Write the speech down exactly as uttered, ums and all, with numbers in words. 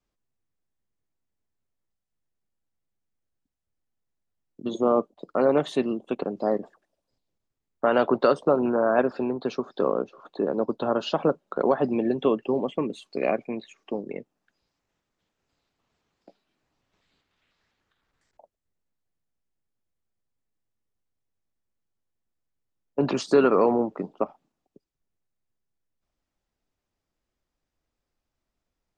بالظبط، انا نفس الفكره انت عارف. فانا كنت اصلا عارف ان انت شفت شفت انا كنت هرشح لك واحد من اللي انت قلتهم اصلا، بس كنت عارف ان انت شفتهم يعني. انترستيلر، اه ممكن صح.